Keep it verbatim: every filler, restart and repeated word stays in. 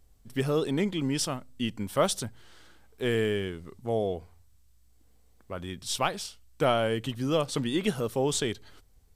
Vi havde en enkelt misser i den første, øh, hvor var det Schweiz, der gik videre, som vi ikke havde forudset.